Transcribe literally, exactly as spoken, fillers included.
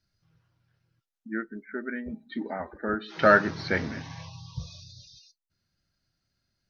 You're contributing to our first target segment.